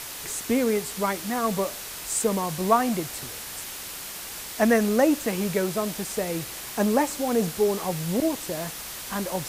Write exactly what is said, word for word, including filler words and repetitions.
experience right now, but some are blinded to it. And then later he goes on to say, unless one is born of water and of